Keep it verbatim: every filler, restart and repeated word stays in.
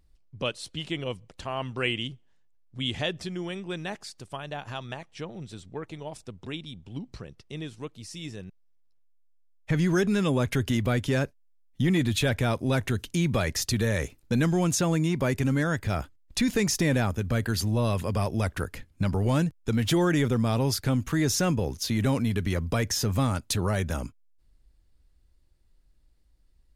But speaking of Tom Brady, we head to New England next to find out how Mac Jones is working off the Brady blueprint in his rookie season. Have you ridden an electric e-bike yet? You need to check out Lectric E-Bikes today, the number one selling e-bike in America. Two things stand out that bikers love about Lectric. Number one, the majority of their models come pre-assembled, so you don't need to be a bike savant to ride them.